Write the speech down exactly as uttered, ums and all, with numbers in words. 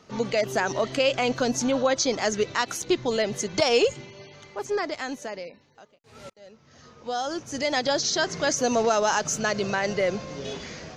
We'll get some, okay? And continue watching as we ask people them today. What's not the answer there? Okay. Well, today I just short question about what ask not demand them.